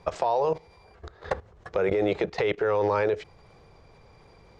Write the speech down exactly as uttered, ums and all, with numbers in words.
follow. But again, you could tape your own line if